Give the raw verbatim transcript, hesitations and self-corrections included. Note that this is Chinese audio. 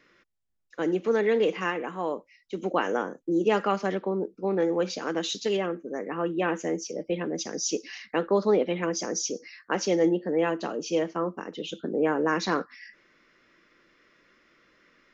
啊，你不能扔给他，然后就不管了。你一定要告诉他这功能功能我想要的是这个样子的，然后一二三写的非常的详细，然后沟通也非常详细，而且呢，你可能要找一些方法，就是可能要拉上